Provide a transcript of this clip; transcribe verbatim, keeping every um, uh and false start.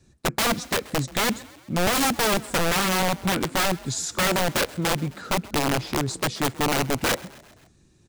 The bounce depth is good. Maybe for now, point of view, the skyline depth maybe could be an issue, especially if we're able to get